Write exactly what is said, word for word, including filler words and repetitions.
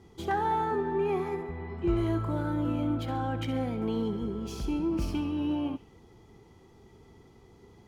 少年，月光映照着你星星。